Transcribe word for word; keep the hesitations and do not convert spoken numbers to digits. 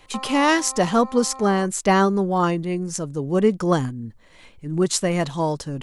She cast a helpless glance down the windings of the wooded glen in which they had halted.